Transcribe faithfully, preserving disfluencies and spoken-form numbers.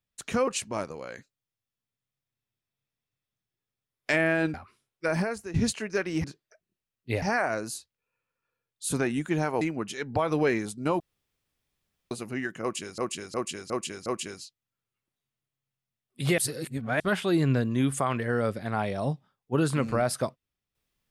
coach, by the way, and yeah. that has the history that he yeah. has, so that you could have a team, which, by the way, is no of who your coach is, coaches, coaches, coaches, coaches. Yes, especially in the newfound era of N I L. What does Nebraska